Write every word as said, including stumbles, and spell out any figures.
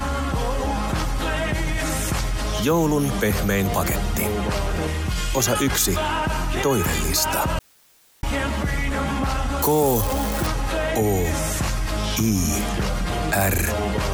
Joulun pehmein paketti. Osa yksi. Toivellista. K O I R